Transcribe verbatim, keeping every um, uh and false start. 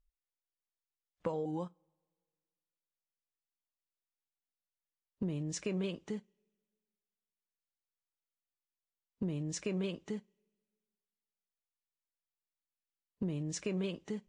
borger, menneskemængde, menneskemængde, menneskemængde,